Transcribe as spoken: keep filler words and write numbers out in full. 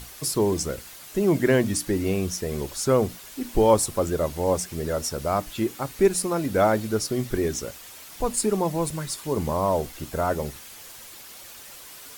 Souza. Tenho grande experiência em locução e posso fazer a voz que melhor se adapte à personalidade da sua empresa. Pode ser uma voz mais formal, que traga um